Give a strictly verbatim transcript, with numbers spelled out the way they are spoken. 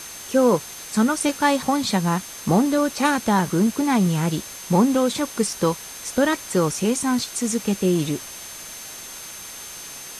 今日、その世界本社がモンローチャーター軍区内にあり、モンローショックスとストラッツを生産し続けている。